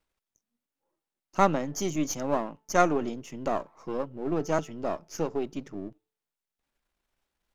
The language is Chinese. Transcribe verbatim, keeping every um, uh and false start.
他们继续前往加罗林群岛和摩洛加群岛测绘地图。